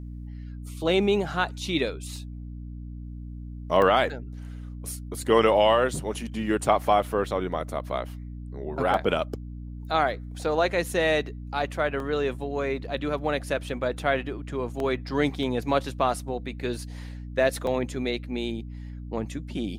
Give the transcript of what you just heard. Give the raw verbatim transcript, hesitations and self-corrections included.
Flaming Hot Cheetos. All right. Let's, let's go into ours. Why don't you do your top five first? I'll do my top five. And we'll okay. wrap it up. All right. So like I said, I try to really avoid, I do have one exception, but I try to do, to avoid drinking as much as possible because that's going to make me want to pee.